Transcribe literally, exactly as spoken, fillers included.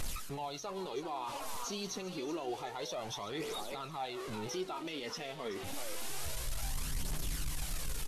外甥女話知青曉路係喺上水，但係唔知搭咩嘢車去。